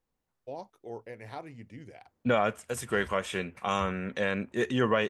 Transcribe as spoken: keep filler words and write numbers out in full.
walk or and how do you do that? No, that's, that's a great question. Um, and it, you're right.